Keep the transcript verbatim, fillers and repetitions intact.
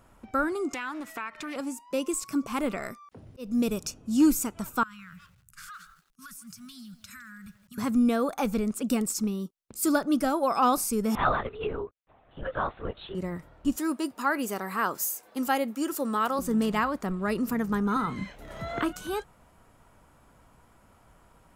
burning down the factory of his biggest competitor. Admit it, you set the fire. Listen to me, you turd. You have no evidence against me. So let me go or I'll sue the hell out of you. He was also a cheater. He threw big parties at our house, invited beautiful models and made out with them right in front of my mom. I can't